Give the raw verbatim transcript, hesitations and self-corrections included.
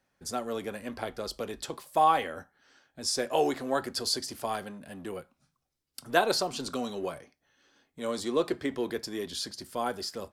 It's not really going to impact us, but it took FIRE and say, oh, we can work until sixty-five and, and do it. That assumption is going away. You know, as you look at people who get to the age of sixty-five, they still